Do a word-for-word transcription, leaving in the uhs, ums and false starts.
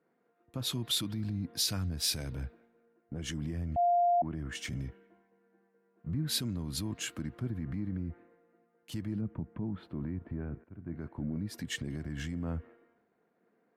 pa so obsodili same sebe na življenje v revščini. Bil sem navzoč pri prvi Birmi, ki je bila po pol stoletja trdega komunističnega režima